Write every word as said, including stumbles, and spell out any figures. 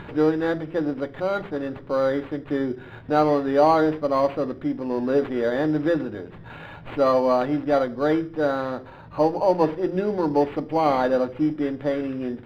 doing that because it's a constant inspiration to not only the artists but also the people who live here and the visitors. So uh, he's got a great, uh, almost innumerable supply that'll keep him painting in